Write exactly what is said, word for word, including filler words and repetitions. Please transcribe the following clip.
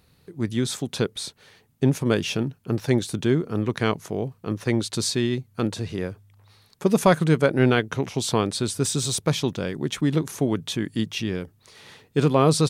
with useful tips, information and things to do and look out for, and things to see and to hear. For the Faculty of Veterinary and Agricultural Sciences, this is a special day which we look forward to each year. It allows us